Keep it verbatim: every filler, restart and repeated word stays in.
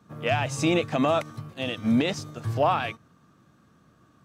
Yeah, I seen it come up and it missed the fly.